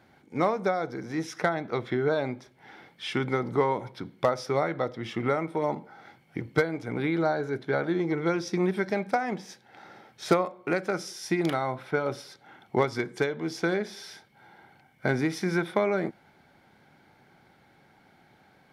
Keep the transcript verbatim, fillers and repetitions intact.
No doubt this kind of event should not go to pass by, but we should learn from, repent, and realize that we are living in very significant times. So let us see now first what the table says, and this is the following.